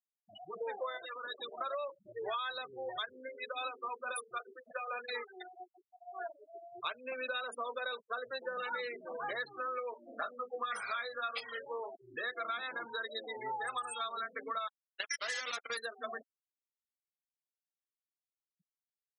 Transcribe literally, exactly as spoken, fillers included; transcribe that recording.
ముట్టిపోయిన ఎవరైతే ఉన్నారో వాళ్లకు అన్ని విధాల సౌకర్యం కల్పించాలని అన్ని విధాల సౌకర్యం కల్పించాలని నేషనల్ నందకుమార్ సాయిదారు మీకు లేఖ రాయడం జరిగింది. మీకేమన్నా కావాలంటే కూడా ట్రైబల్ అడ్వైజర్ కమిటీ